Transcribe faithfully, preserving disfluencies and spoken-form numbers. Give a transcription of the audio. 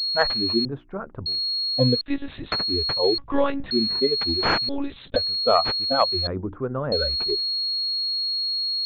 Matter is indestructible, and the physicists, we are told, grind to infinity the smallest speck of dust without being able to annihilate it.